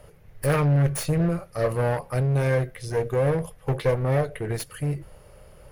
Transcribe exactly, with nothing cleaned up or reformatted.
Hermothym, avant Anaxagore, proclama que l'esprit